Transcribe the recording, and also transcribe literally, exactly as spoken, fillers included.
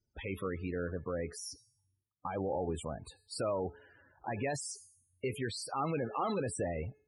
pay for a heater if it breaks. I will always rent. So I guess if you're, I'm gonna, I'm gonna say